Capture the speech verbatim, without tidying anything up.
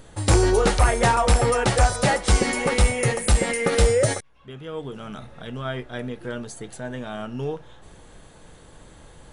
Baby, what's going on now? I know I, I make real mistakes and I think I know